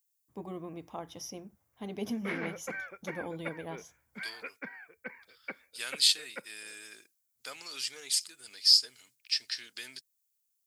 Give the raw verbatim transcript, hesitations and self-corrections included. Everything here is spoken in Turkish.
bu grubun bir parçasıyım. Hani benim neyim eksik gibi oluyor biraz. Doğru. Yani şey, e, ben bunu özgüven eksikliği demek istemiyorum. Çünkü benim bir